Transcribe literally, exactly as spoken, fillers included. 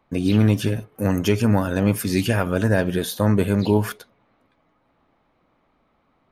نگیم اینه که اونجا که معلم فیزیک اول دبیرستان بهم گفت